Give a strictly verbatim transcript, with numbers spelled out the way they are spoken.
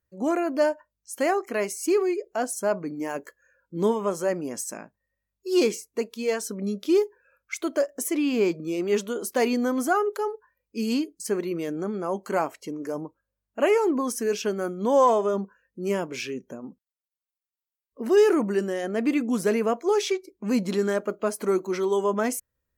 города стоял красивый особняк нового замеса. Есть такие особняки, что-то среднее между старинным замком и современным наукрафтингом. Район был совершенно новым, необжитым. Вырубленная на берегу залива площадь, выделенная под постройку жилого массива,